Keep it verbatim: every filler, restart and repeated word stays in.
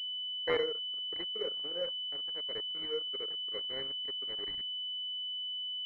Las películas mudas han desaparecido, pero no en su mayoría.